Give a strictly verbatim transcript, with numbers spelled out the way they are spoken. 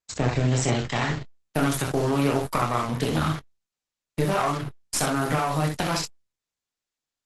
Käytyy selkään. Sanosta kuuluu jo uhkaavaa mutinaa. Hyvä on, sanoin rauhoittavasti.